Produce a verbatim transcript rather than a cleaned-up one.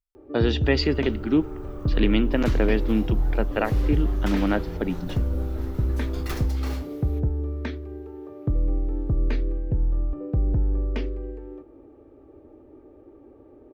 Les espècies d'aquest grup s'alimenten a través d'un tub retràctil anomenat faringe.